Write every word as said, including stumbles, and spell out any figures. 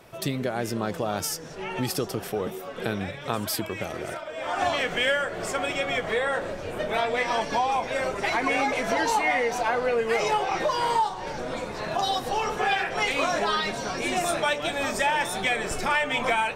fifteen guys in my class, we still took fourth, and I'm super proud of that. Give me a beer. Somebody give me a beer. When I wait on Paul. I mean, if you're serious, I really will. Hey, yo, Paul! Paul, forfeit! He's spiking his ass again. His timing got it.